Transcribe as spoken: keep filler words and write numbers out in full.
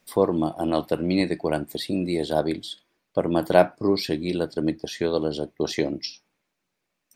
L'informe en el termini de quaranta-cinc dies hàbils permetrà prosseguir la tramitació de les actuacions.